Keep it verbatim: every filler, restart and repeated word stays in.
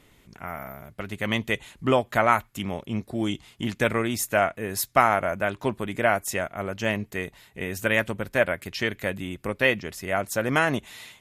Uh, praticamente blocca l'attimo in cui il terrorista eh, spara dal colpo di grazia all'agente eh, sdraiato per terra che cerca di proteggersi e alza le mani.